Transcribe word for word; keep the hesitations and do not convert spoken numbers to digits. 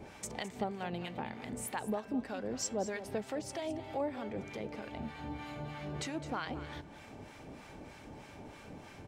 and fun learning environments that welcome coders, whether it's their first day or hundredth day coding. To apply,